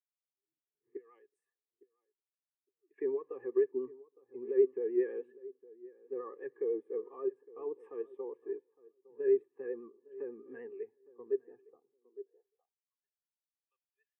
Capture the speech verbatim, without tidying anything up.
In what I have written in later years, there are echoes of outside sources. They stem, stem mainly from Wittgenstein.